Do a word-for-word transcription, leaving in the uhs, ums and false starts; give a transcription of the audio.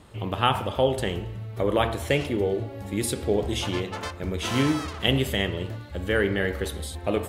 On behalf of the whole team, I would like to thank you all for your support this year and wish you and your family a very Merry Christmas. I look